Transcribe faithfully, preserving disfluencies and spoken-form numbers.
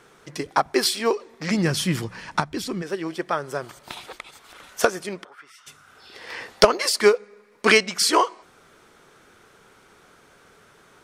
Apesio ligne à suivre. Apesio message de pas ensemble. Ça c'est une prophétie. Tandis que prédiction